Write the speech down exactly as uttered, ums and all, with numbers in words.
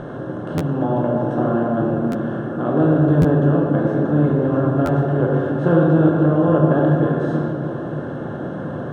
keep them all the time and uh, let them do their job basically, and you'll have nice care. So there, there are a lot of benefits